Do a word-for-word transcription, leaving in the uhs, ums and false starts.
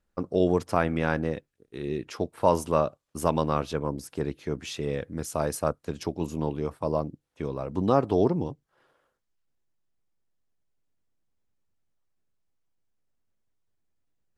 Overtime yani e, çok fazla zaman harcamamız gerekiyor bir şeye. Mesai saatleri çok uzun oluyor falan diyorlar. Bunlar doğru mu?